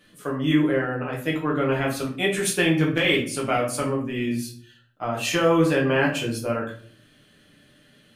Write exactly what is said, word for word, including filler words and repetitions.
from you, Aaron, I think we're going to have some interesting debates about some of these uh, shows and matches that are